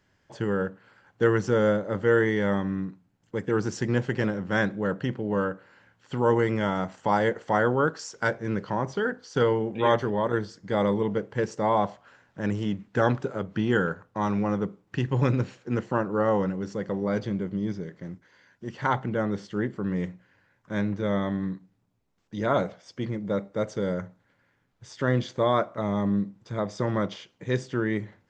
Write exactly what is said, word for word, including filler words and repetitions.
to her, there was a, a very um like there was a significant event where people were throwing uh fire fireworks at, in the concert. So Yeah. Roger Waters got a little bit pissed off and he dumped a beer on one of the people in the in the front row, and it was like a legend of music, and it happened down the street from me. And um yeah, speaking that that's a strange thought, um to have so much history